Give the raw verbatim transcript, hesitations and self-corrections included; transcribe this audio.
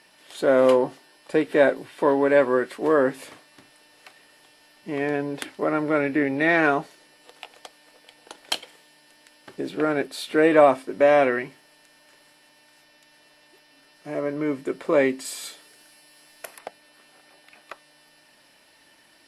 So take that for whatever it's worth. And what I'm going to do now is run it straight off the battery. I haven't moved the plates.